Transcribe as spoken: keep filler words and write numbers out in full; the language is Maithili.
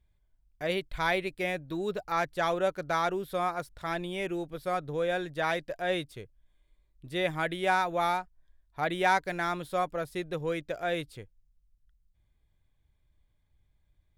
एहि ठाढ़िकेँ दूध आ चाउरक दारूसँ स्थानीय रूपसँ धोअल जाइत अछि, जे हँडिया वा हरियाक नामसँ प्रसिद्ध होइत अछि।